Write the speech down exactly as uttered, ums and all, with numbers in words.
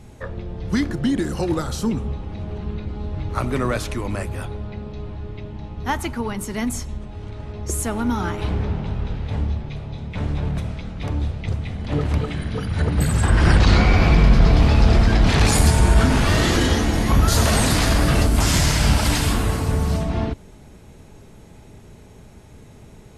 We could be there a whole lot sooner. I'm gonna rescue Omega. That's a coincidence. So am I.